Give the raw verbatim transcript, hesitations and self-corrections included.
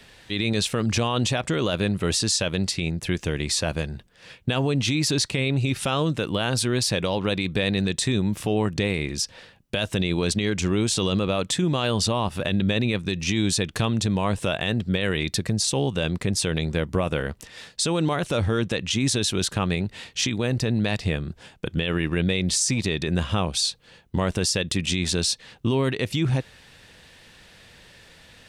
Reading is from John chapter eleven, verses seventeen through thirty-seven. Now when Jesus came, he found that Lazarus had already been in the tomb four days. Bethany was near Jerusalem, about two miles off, and many of the Jews had come to Martha and Mary to console them concerning their brother. So when Martha heard that Jesus was coming, she went and met him, but Mary remained seated in the house. Martha said to Jesus, "Lord, if you had..."